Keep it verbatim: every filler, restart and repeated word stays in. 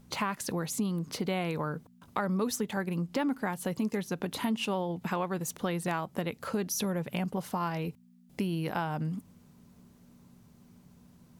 attacks that we're seeing today or are mostly targeting Democrats, I think there's a potential, however this plays out, that it could sort of amplify the um,